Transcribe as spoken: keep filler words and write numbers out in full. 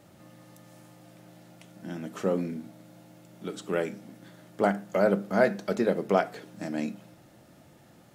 and the chrome looks great. Black. I had a, I, had, I did have a black M eight